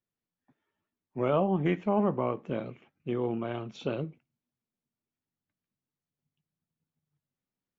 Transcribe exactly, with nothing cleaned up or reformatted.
Well, he thought about that, the old man said.